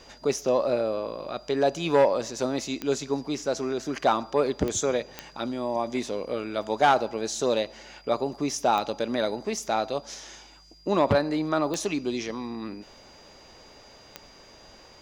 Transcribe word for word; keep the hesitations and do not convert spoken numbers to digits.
Questo eh, appellativo secondo me si, lo si conquista sul, sul campo. Il professore, a mio avviso, l'avvocato professore lo ha conquistato, per me l'ha conquistato. Uno prende in mano questo libro e dice